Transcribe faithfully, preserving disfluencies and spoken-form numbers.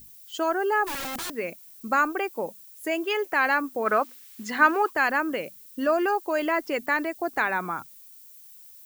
ᱥᱚᱨᱚᱞᱟ ᱢᱚᱱᱫᱤᱨ ᱨᱮ ᱵᱟᱸᱵᱽᱲᱮ ᱠᱚ ᱥᱮᱸᱜᱮᱞ ᱛᱟᱲᱟᱢ ᱯᱚᱨᱚᱵᱽ ᱡᱷᱟᱹᱢᱩ ᱛᱟᱲᱟᱢ ᱨᱮ ᱞᱚᱞᱚ ᱠᱚᱭᱞᱟ ᱪᱮᱛᱟᱱ ᱨᱮᱠᱚ ᱛᱟᱲᱟᱢᱟ ᱾